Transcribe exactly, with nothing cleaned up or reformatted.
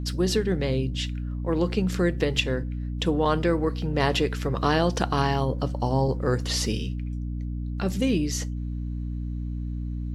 wizard or mage, or looking for adventure, to wander working magic from isle to isle of all Earthsea. Of these,